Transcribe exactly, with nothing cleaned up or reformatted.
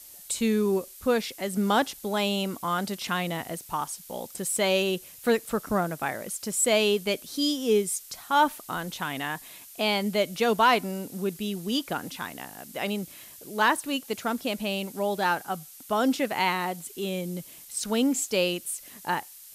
to push as much blame onto China as possible, to say for for coronavirus, to say that he is tough on China and that Joe Biden would be weak on China. I mean, last week, the Trump campaign rolled out a bunch of ads in swing states uh,